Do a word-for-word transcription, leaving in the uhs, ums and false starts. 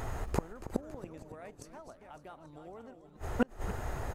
Printer pooling is where I tell it. I've got more than